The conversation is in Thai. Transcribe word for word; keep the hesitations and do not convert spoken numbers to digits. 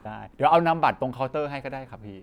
ได้เดี๋ยวเอานำบัตรตรงเคาน์เตอร์ให้ก็ได้ครับพี่